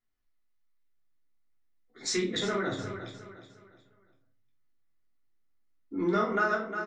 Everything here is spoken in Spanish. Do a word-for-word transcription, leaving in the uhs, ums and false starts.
Sí, es una buena zona. No, nada.